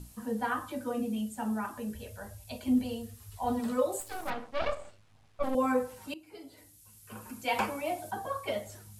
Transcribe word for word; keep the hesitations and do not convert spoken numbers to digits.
For that, you're going to need some wrapping paper. It can be unrolled like this, or you could decorate a bucket